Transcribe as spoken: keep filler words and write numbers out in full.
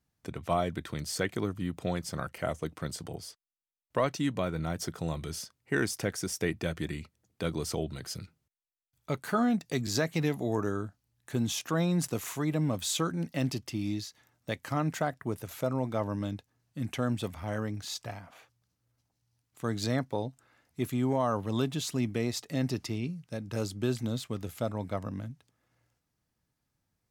The Divide Between Secular Viewpoints and Our Catholic Principles. Brought to you by the Knights of Columbus, here is Texas State Deputy Douglas Oldmixon. A current executive order constrains the freedom of certain entities that contract with the federal government in terms of hiring staff. For example, if you are a religiously based entity that does business with the federal government,